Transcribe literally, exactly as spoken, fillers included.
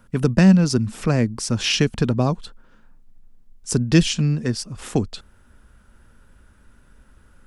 If the banners and flags are shifted about, sedition is afoot.